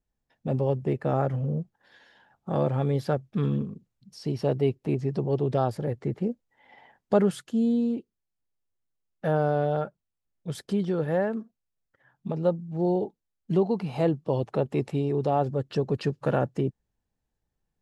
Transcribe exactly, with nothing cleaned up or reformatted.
मैं बहुत बेकार हूँ। और हमेशा उम, शीशा देखती थी तो बहुत उदास रहती थी। पर उसकी अ, उसकी जो है मतलब वो लोगों की हेल्प बहुत करती थी, उदास बच्चों को चुप कराती